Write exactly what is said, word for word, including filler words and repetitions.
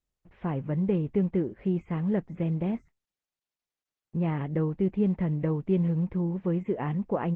phải vấn đề tương tự khi sáng lập Zendesk. Nhà đầu tư thiên thần đầu tiên hứng thú với dự án của anh